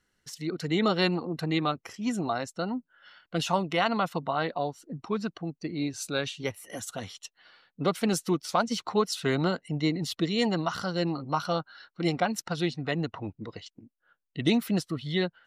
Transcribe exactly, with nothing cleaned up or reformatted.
dass wir Unternehmerinnen und Unternehmer Krisen meistern, dann schau gerne mal vorbei auf impulse.de slash jetzt erst recht. Und dort findest du zwanzig Kurzfilme, in denen inspirierende Macherinnen und Macher von ihren ganz persönlichen Wendepunkten berichten. Den Link findest du hier